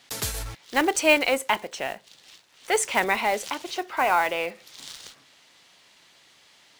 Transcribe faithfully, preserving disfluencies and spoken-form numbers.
Number ten is aperture. This camera has aperture priority.